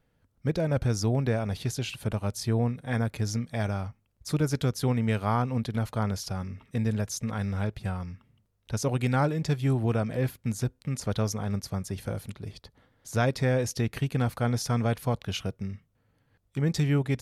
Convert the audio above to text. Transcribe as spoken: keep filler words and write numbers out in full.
mit einer Person der anarchistischen Föderation Anarchism Era zu der Situation im Iran und in Afghanistan in den letzten eineinhalb Jahren. Das Originalinterview wurde am elften siebten zweitausendeinundzwanzig veröffentlicht. Seither ist der Krieg in Afghanistan weit fortgeschritten. Im Interview geht